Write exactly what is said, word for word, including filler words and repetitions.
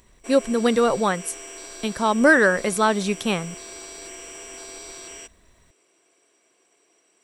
You open the window at once and call murder as loud as you can.